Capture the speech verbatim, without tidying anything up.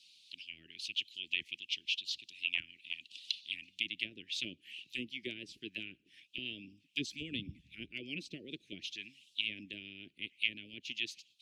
and hard. It was such a cool day for the church to just get to hang out and, and be together. So thank you guys for that. Um, this morning, I, I want to start with a question, and uh, and I want you just